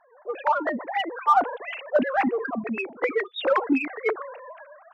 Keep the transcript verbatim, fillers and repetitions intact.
performance and cost. The rental company's biggest showpiece is